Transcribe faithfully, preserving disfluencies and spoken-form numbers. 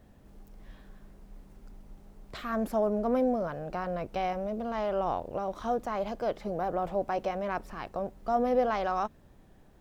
ไทม์โซนก็ไม่เหมือนกันนะแกไม่เป็นไรหรอกเราเข้าใจถ้าเกิดถึงแบบเราโทรไปแกไม่รับสายก็ก็ไม่เป็นไรแล้ว